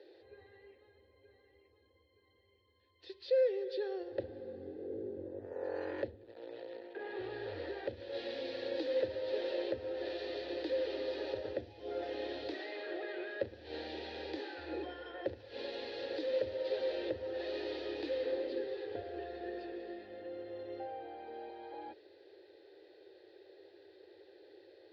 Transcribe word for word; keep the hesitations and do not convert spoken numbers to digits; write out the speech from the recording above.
to change up.